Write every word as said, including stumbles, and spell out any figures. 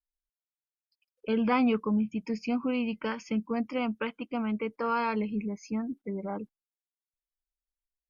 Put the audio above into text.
El daño como institución jurídica se encuentra en prácticamente toda la legislación federal.